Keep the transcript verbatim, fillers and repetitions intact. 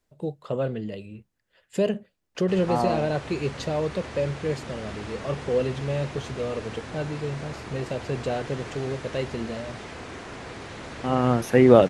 आपको खबर मिल जाएगी। फिर छोटे छोटे से हाँ। अगर आपकी इच्छा हो तो पैम्पलेट्स बनवा दीजिए और कॉलेज में कुछ दौर को चिपका दीजिए, बस मेरे हिसाब से ज़्यादातर बच्चों को पता ही चल जाएगा। हाँ सही बात